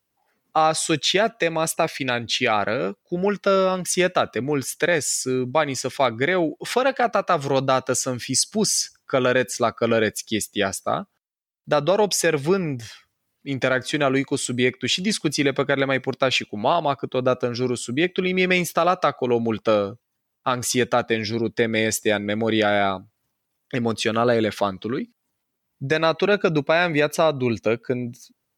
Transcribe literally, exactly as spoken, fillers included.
a asociat tema asta financiară cu multă anxietate, mult stres, banii să fac greu, fără ca tata vreodată să-mi fi spus călăreț la călăreț chestia asta, dar doar observând interacțiunea lui cu subiectul și discuțiile pe care le mai purta și cu mama câteodată în jurul subiectului, mie mi-a instalat acolo multă anxietate în jurul temei astea, în memoria aia emoțională a elefantului, de natură că după aia în viața adultă, când